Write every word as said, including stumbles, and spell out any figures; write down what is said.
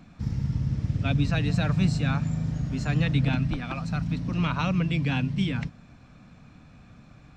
nggak bisa diservis ya, bisanya diganti ya. Kalau servis pun mahal, mending ganti ya.